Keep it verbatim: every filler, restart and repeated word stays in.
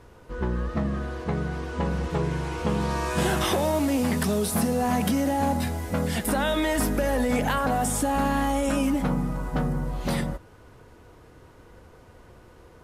Hold me close till I get up. Time is barely on our side.